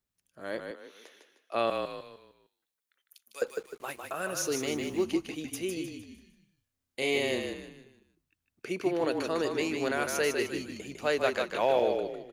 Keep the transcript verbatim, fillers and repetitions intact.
Alright? Um, but, like, honestly, man, you look at P T, and people wanna come at me when I say that he he played like a dog